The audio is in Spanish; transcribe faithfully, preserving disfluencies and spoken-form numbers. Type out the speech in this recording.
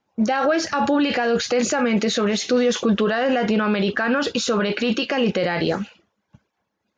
Dawes ha publicado extensamente sobre estudios culturales latinoamericanos y sobre crítica literaria.